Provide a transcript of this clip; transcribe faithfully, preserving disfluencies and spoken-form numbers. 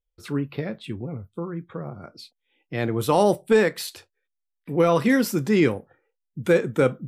three cats, you win a furry prize. And it was all fixed. Well, here's the deal. The, the